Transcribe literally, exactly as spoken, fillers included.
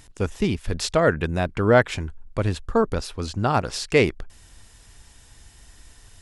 The thief had started in that direction, but his purpose was not escape.